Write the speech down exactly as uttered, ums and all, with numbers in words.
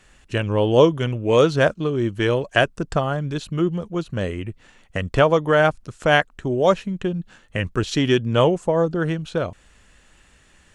General Logan was at Louisville at the time this movement was made, and telegraphed the fact to Washington and proceeded no farther himself.